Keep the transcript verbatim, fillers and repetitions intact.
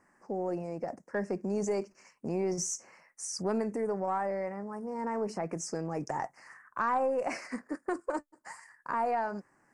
pool, you know, you got the perfect music, and you're just swimming through the water. And I'm like, man, I wish I could swim like that. I, I, um,